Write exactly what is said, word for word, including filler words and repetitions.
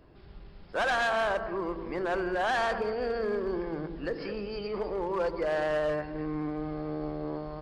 salaatu min allahi lasi huwa jaam